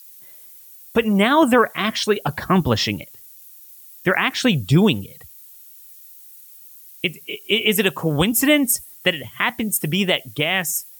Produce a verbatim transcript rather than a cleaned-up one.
But now they're actually accomplishing it. They're actually doing it. It, it. Is it a coincidence that it happens to be that gas